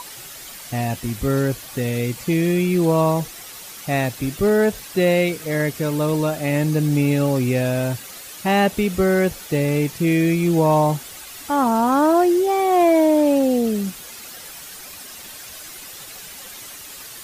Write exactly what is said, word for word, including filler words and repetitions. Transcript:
Happy birthday to you all. Happy birthday, Erica, Lola, and Amelia. Happy birthday to you all. Aw, yay!